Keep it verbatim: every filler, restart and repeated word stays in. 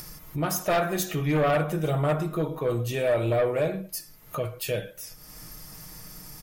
Más tarde estudió arte dramático con Jean Laurent Cochet.